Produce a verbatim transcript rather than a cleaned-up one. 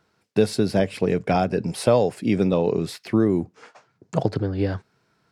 this is actually of God himself, even though it was through... Ultimately, yeah.